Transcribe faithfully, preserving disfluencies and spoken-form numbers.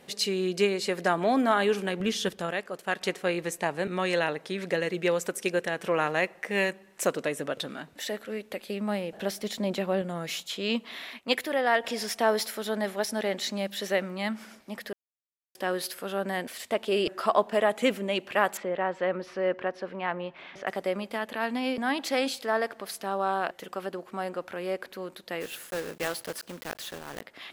dzieje się w domu, no a już w najbliższy wtorek otwarcie Twojej wystawy Moje lalki w Galerii Białostockiego Teatru Lalek. Co tutaj zobaczymy? Przekrój takiej mojej plastycznej działalności. Niektóre lalki zostały stworzone własnoręcznie przeze mnie, niektóre zostały stworzone w takiej kooperatywnej pracy razem z pracowniami z Akademii Teatralnej. No i część lalek powstała tylko według mojego projektu tutaj już w Białostockim Teatrze Lalek.